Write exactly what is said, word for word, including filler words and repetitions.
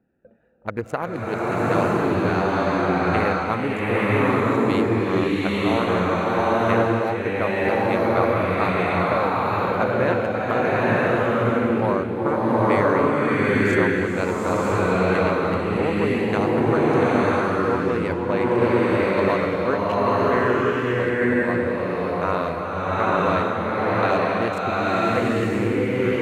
I've decided just to not do that, and I'm just going to speak with an artist and talk to couple of people about the topic because I've met a ton of people who are currently married to someone that is not a believer, and it's normally not a great thing. It's normally a place of a lot of friction in the marriage, it's a place of a lot of, um, kinda like, uh, miscommunication.